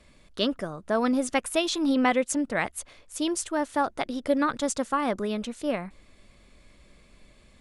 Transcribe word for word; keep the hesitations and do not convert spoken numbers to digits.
Ginkle, though in his vexation he muttered some threats, seems to have felt that he could not justifiably interfere.